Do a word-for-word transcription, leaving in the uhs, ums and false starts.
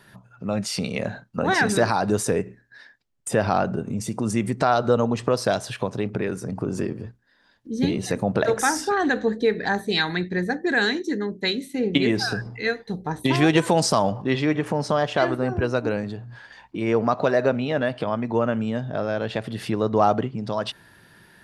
Não tinha. Não Ué, tinha. Isso é errado, eu sei. Isso é errado. Isso, inclusive, tá dando alguns processos contra a empresa, inclusive. E gente, isso é tô complexo. passada, porque assim, é uma empresa grande, não tem serviço. Isso. Eu tô Desvio passada. de função. Desvio de função é a chave da empresa Exato. grande. E uma colega minha, né, que é uma amigona minha, ela era chefe de fila do Abre, então ela